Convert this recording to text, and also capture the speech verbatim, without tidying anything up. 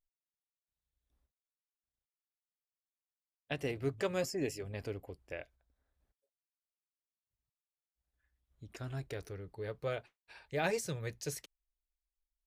だって物価も安いですよね、トルコって。行かなきゃトルコ。やっぱ、いや、アイスもめっちゃ好